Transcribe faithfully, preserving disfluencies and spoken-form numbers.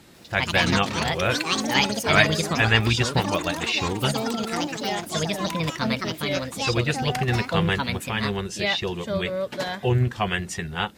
Tag they're not going to work. Alright, Alright. and then we just want what, like the shoulder? So we're just looking in the comment, we find the one that says So we're just looking in the comment, we find the one that says shoulder up, we're uncommenting that.